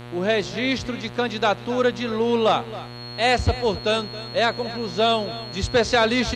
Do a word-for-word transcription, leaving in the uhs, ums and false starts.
o registro de candidatura de Lula. Essa, portanto, é a conclusão de especialistas